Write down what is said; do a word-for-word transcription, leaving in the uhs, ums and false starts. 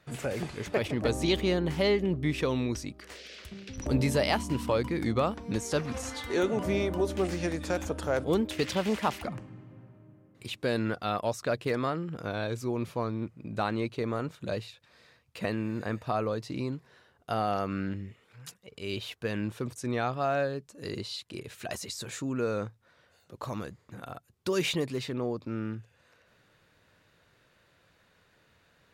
Wir sprechen über Serien, Helden, Bücher und Musik. Und in dieser ersten Folge über Mister Beast. Irgendwie muss man sich ja die Zeit vertreiben. Und wir treffen Kafka. Ich bin äh, Oskar Kehlmann, äh, Sohn von Daniel Kehlmann. Vielleicht kennen ein paar Leute ihn. Ähm, ich bin fünfzehn Jahre alt. Ich gehe fleißig zur Schule, bekomme äh, durchschnittliche Noten.